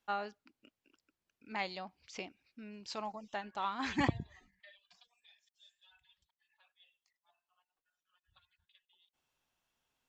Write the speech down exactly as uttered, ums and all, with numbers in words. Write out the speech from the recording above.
Uh, meglio, sì. Mm, sono contenta.